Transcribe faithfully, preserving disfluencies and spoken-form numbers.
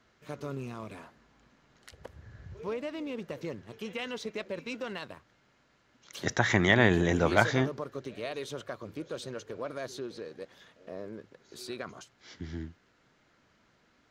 A Tony ahora. Fuera de mi habitación. Aquí ya no se te ha perdido nada. Está genial el, el doblaje. Por cotillear esos cajoncitos en los que guardas sus... Eh, eh, sigamos. Uh-huh.